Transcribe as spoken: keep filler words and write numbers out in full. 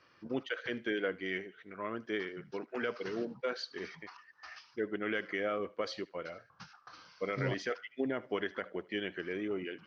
mucha gente de la que normalmente formula preguntas, eh, creo que no le ha quedado espacio para, para realizar ninguna por estas cuestiones que le digo y el,